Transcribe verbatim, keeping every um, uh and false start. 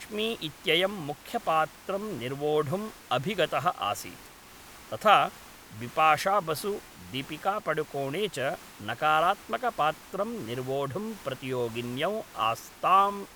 लक्ष्मी इत्ययं मुख्यपात्रं निर्वोढुम् अभिगतः आसीत्, तथा बिपाशा बसु, दीपिका पडुकोणे च नकारात्मकपात्रं निर्वोढुं प्रतियोगिन्यौ आस्ताम्